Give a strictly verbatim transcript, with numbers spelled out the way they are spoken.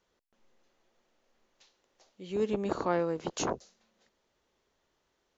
юрий михайлович